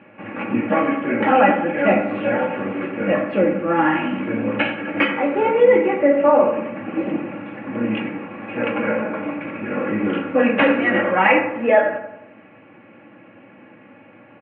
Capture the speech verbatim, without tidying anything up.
You probably could. I like the texture. That sort of grind. I can't even get this hole. When you cut that, you know, either. What are you putting in it, right? Yep.